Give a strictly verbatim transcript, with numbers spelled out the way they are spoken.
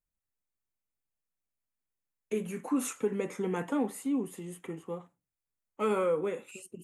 Et du coup, je peux le mettre le matin aussi ou c'est juste que le soir? Euh, ouais, juste que le